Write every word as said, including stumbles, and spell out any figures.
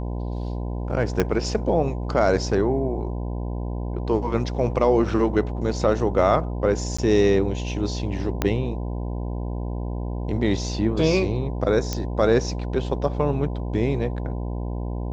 Ah, isso daí parece ser bom, cara. Isso aí eu, eu tô vendo de comprar o jogo aí pra começar a jogar. Parece ser um estilo assim de jogo bem imersivo, Sim. assim. Parece, parece que o pessoal tá falando muito bem, né, cara?